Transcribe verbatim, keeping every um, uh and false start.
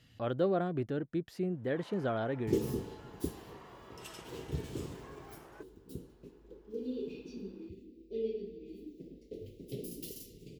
अर्द वरांभीतर पिप्सीन देडशे जळारां गिळिल्लीं.